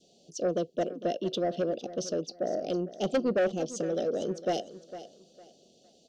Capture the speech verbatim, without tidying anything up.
or like what, what each of our favorite episodes were. And I think we both have similar ones, but